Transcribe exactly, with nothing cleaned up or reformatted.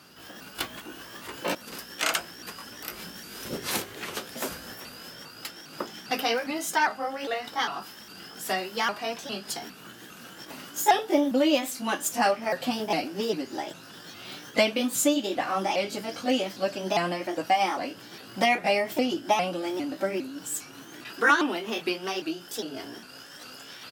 Okay, we're going to start where we left off, so y'all pay attention. Something Bliss once told her came back vividly. They'd been seated on the edge of a cliff looking down over the valley, their bare feet dangling in the breeze. Bronwyn had been maybe ten.